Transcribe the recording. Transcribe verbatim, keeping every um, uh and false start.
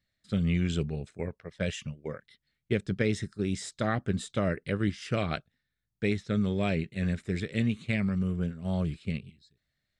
It's unusable for professional work. You have to basically stop and start every shot based on the light, and if there's any camera movement at all, you can't use it.